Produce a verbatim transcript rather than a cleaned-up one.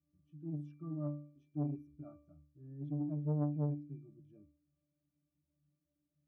czy to jest szkoła, czy to jest praca, żeby także nie obciążać swojego budżetu.